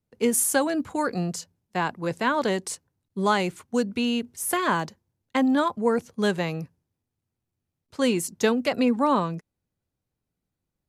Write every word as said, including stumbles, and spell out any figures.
is so important that without it, life would be sad and not worth living. Please don't get me wrong.